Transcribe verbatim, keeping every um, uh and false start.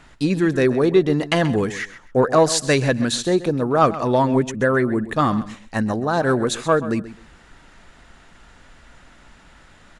Either they waited in ambush, or else they had mistaken the route along which Barry would come, and the latter was hardly